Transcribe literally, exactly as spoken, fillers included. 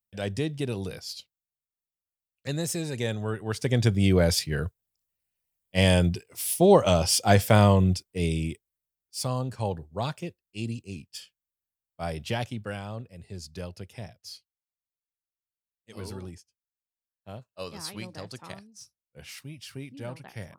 I did get a list. And this is, again, we're we're sticking to the U S here. And for us, I found a song called Rocket eighty-eight by Jackie Brown and his Delta Cats. It was oh. released. Huh? Oh, the yeah, sweet Delta Cats. The sweet, sweet you Delta Cats.